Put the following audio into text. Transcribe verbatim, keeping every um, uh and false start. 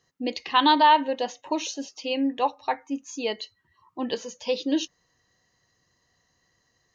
Mit Kanada wird das Push-System doch praktiziert, und es ist technisch